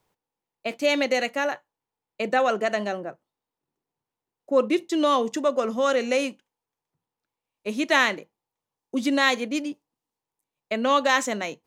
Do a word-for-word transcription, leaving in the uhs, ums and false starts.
e temedere kala e dawal gadangal ngal ko dirtinowo cubagol hoore leydi e hitande ujunaaje ɗiɗi e nogas e nayi